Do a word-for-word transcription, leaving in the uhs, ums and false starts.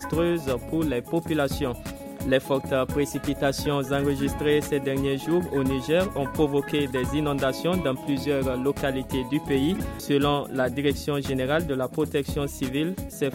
pour les populations. Les fortes précipitations enregistrées ces derniers jours au Niger ont provoqué des inondations dans plusieurs localités du pays. Selon la Direction générale de la protection civile, ces